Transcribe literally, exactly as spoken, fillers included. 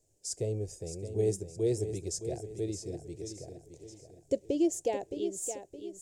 scheme of things, where's the where's the biggest gap? Where do you see the biggest gap? The biggest gap is